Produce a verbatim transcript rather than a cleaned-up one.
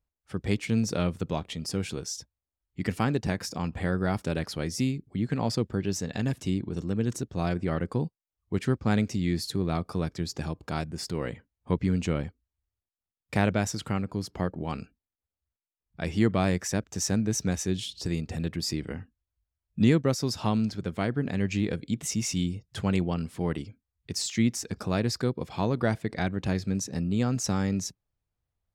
for patrons of the Blockchain Socialist. You can find the text on paragraph dot x y z, where you can also purchase an N F T with a limited supply of the article, which we're planning to use to allow collectors to help guide the story. Hope you enjoy. Calabasas Chronicles Part one. I hereby accept to send this message to the intended receiver. Neo Brussels hummed with the vibrant energy of E T H C C twenty-one forty, its streets a kaleidoscope of holographic advertisements and neon signs